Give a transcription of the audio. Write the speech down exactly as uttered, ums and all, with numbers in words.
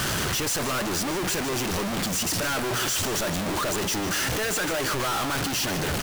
že se vládě znovu předložit hodnotící zprávu s pořadím uchazečů. Tereza Glajchová a Martin Schneider.